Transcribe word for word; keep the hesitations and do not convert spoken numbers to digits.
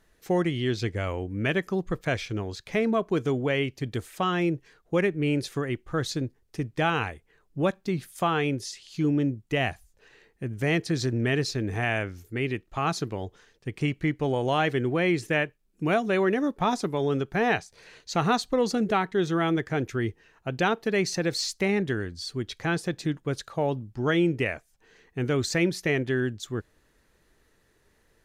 Forty years ago, medical professionals came up with a way to define what it means for a person to die. What defines human death? Advances in medicine have made it possible to keep people alive in ways that, well, they were never possible in the past. So hospitals and doctors around the country adopted a set of standards which constitute what's called brain death. And those same standards were